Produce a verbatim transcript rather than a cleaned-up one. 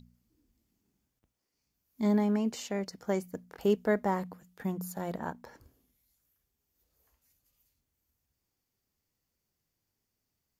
And I made sure to place the paper back with print side up.